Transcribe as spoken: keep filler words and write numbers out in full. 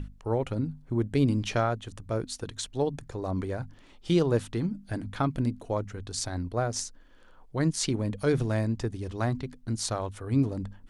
Broughton, who had been in charge of the boats that explored the Columbia, here left him and accompanied Quadra to San Blas, whence he went overland to the Atlantic and sailed for England,